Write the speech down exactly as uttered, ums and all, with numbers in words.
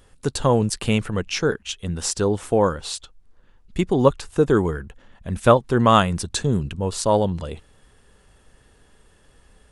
The tones came from a church in the still forest. People looked thitherward and felt their minds attuned most solemnly.